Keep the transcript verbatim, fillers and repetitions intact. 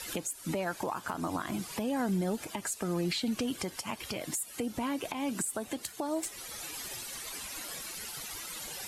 It's their guac on the line. They are milk expiration date detectives. They bag eggs like the twelve...